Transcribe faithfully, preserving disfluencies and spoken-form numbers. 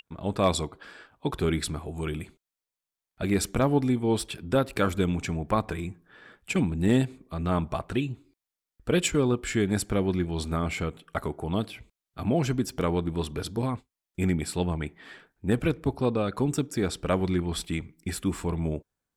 otázok, o ktorých sme hovorili. Ak je spravodlivosť dať každému, čo mu patrí, čo mne a nám patrí? Prečo je lepšie nespravodlivosť znášať ako konať? A môže byť spravodlivosť bez Boha? Inými slovami, nepredpokladá koncepcia spravodlivosti istú formu